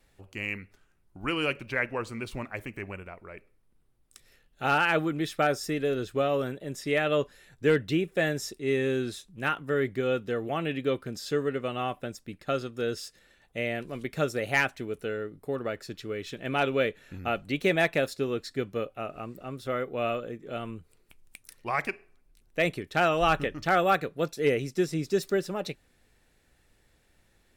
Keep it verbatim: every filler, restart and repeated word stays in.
game. Really like the Jaguars in this one. I think they win it outright. Uh, I wouldn't be surprised to see that as well. And in Seattle, their defense is not very good. They're wanting to go conservative on offense because of this, and because they have to with their quarterback situation. And by the way, mm-hmm. uh, D K Metcalf still looks good, but uh, I'm I'm sorry. Well, um, Lockett. Thank you, Tyler Lockett. Tyler Lockett. What's yeah? He's just he's disparate so much.